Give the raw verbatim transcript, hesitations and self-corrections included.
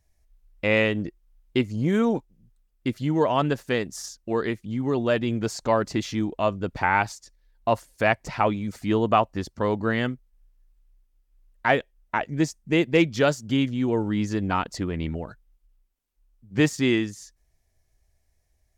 And if you if you were on the fence, or if you were letting the scar tissue of the past affect how you feel about this program, I, I this they, they just gave you a reason not to anymore. This is